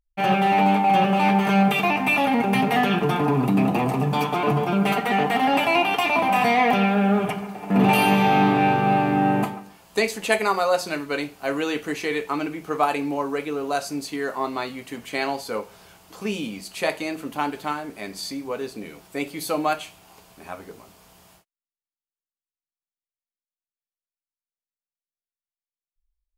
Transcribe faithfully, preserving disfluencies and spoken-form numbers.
Thanks for checking out my lesson, everybody. I really appreciate it. I'm going to be providing more regular lessons here on my YouTube channel, so please check in from time to time and see what is new. Thank you so much, and have a good one.